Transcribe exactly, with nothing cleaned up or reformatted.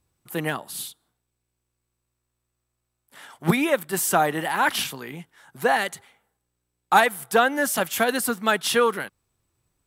something else. We have decided, actually, that I've done this, I've tried this with my children.